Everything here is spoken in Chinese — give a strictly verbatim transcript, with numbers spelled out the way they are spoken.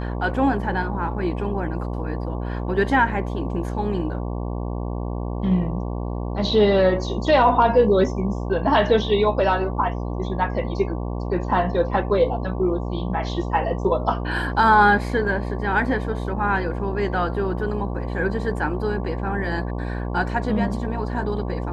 呃中文菜单的话会以中国人的口味做，我觉得这样还挺挺聪明的。嗯，但是这要花更多心思，那就是又回到这个话题，就是那肯定这个这个餐就太贵了，那不如自己买食材来做了。啊、呃，是的，是这样。而且说实话，有时候味道就就那么回事，尤其是咱们作为北方人，啊、呃，他这边其实没有太多的北方